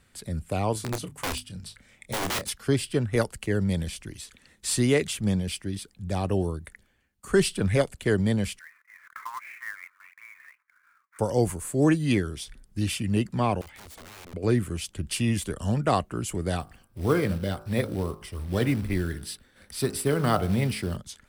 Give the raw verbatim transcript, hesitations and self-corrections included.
and thousands of Christians, and that's Christian Healthcare Ministries, c h ministries dot org. Christian Healthcare Ministries is cost-sharing made easy. For over forty years, this unique model has allowed believers to choose their own doctors without worrying about networks or waiting periods. Since they're not an insurance,